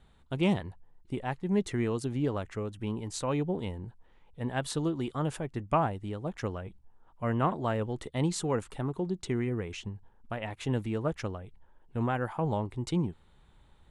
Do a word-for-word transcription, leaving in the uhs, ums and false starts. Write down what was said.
Again, the active materials of the electrodes being insoluble in and absolutely unaffected by the electrolyte are not liable to any sort of chemical deterioration by action of the electrolyte, no matter how long continued.